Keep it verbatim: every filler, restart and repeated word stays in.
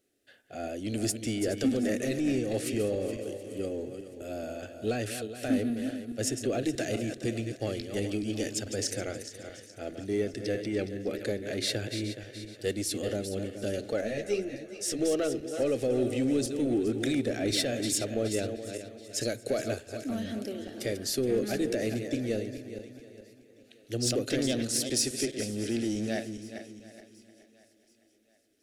uh, universiti ataupun at any of your your uh, lifetime, masa tu ada tak any turning point yang you ingat sampai sekarang, uh, benda yang terjadi yang membuatkan Aisyah ni jadi seorang wanita yang kuat? I think semua orang, all of our viewers pun will agree that Aisyah is someone yang sangat kuat lah. Alhamdulillah. Kan, so ada tak anything yang yang membuatkan something yang spesifik yang you really ingat?